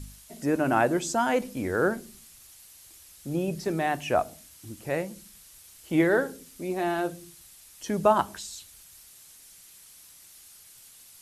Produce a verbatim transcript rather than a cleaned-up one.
connected on either side here need to match up, okay? Here we have two box.